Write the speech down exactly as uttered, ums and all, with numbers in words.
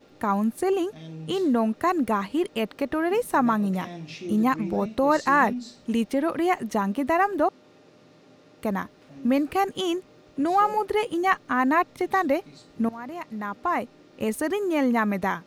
ᱠᱟᱣᱩᱱᱥᱮᱞᱤᱝ ᱤᱧ ᱱᱚᱝᱠᱟᱱ ᱜᱟᱹᱦᱤᱨ ᱮᱴᱠᱮᱴᱚᱬᱮ ᱨᱮᱭ ᱥᱟᱢᱟᱝᱤᱧᱟ ᱾ ᱤᱧᱟᱹᱜ ᱵᱚᱛᱚᱨ ᱟᱨ ᱞᱤᱪᱟᱹᱲᱚᱜ ᱨᱮᱭᱟᱜ ᱡᱟᱸᱜᱮ ᱫᱟᱨᱟᱢ ᱫᱚ ᱠᱟᱱᱟ, ᱢᱮᱱᱠᱷᱟᱱ ᱤᱧ ᱱᱚᱣᱟ ᱢᱩᱫᱽᱨᱮ ᱤᱧᱟᱹᱜ ᱟᱱᱟᱴ ᱪᱮᱛᱟᱱ ᱨᱮ ᱱᱚᱣᱟ ᱨᱮᱭᱟᱜ ᱱᱟᱯᱟᱭ ᱮᱥᱮᱨᱤᱧ ᱧᱮᱞ ᱧᱟᱢ ᱮᱫᱟ ᱾